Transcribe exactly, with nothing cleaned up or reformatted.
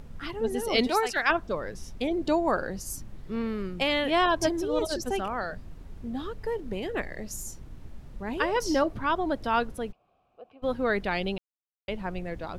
I don't was know. Was this indoors like, or outdoors? Indoors. Mm. And yeah, that's a little bit bizarre. Like, not good manners, right? I have no problem with dogs, like with people who are dining out, having their dog